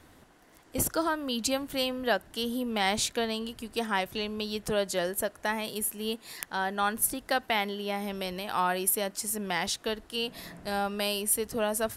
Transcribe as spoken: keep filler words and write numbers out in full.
इसको हम medium flame रख के ही मैश करेंगे, क्योंकि हाई फ्लेम में ये थोड़ा जल सकता है। इसलिए नॉन स्टिक का पैन लिया है मैंने और इसे अच्छे से मैश करके आ, मैं इसे थोड़ा सा